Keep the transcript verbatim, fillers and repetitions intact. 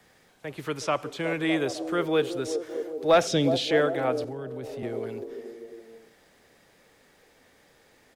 Thank you for this opportunity, this privilege, this blessing to share God's word with you. And